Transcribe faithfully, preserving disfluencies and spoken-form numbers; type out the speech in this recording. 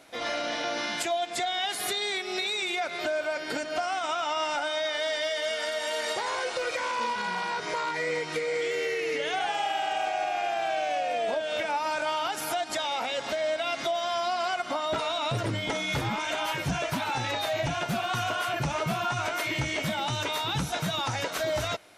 जो जैसी नीयत रखता है दुर्गा माई की वो प्यारा सजा है तेरा द्वार भवानी, प्यारा सजा है तेरा द्वार भवानी, प्यारा सजा है तेरा